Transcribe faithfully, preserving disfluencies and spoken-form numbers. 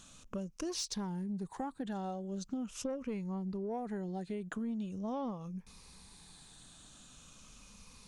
But this time the crocodile was not floating on the water like a greeny log.